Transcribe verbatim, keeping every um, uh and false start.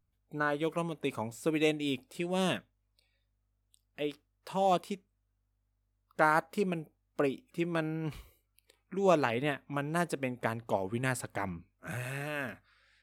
นายกรัฐมนตรีของสวีเดนอีกที่ว่าไอ้ท่อที่ก๊าซที่มันปริที่มันรั่วไหลเนี่ยมันน่าจะเป็นการก่อวินาศกรรมอ่า